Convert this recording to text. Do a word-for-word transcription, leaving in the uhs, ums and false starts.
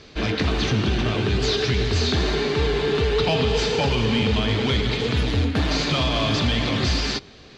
I cut through the crowded streets. Comets follow me in my wake. Stars make us